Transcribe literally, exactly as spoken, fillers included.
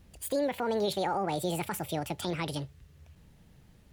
Steam reforming usually or always uses a fossil fuel to obtain hydrogen.